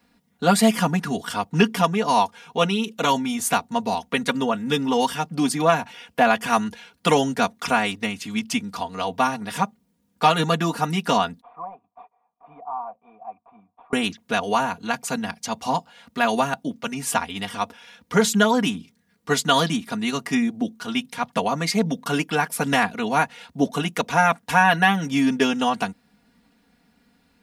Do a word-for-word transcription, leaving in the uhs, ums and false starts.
แล้วใช้คำไม่ถูกครับนึกคำไม่ออกวันนี้เรามีศัพท์มาบอกเป็นจำนวนหนึ่งโลครับดูซิว่าแต่ละคำตรงกับใครในชีวิตจริงของเราบ้างนะครับก่อนอื่นมาดูคำนี้ก่อน trait แปลว่าลักษณะเฉพาะแปลว่าอุปนิสัยนะครับ personality personality คำนี้ก็คือบุคลิกครับแต่ว่าไม่ใช่บุคลิกลักษณะหรือว่าบุคลิกภาพท่านั่งยืนเดินนอนต่าง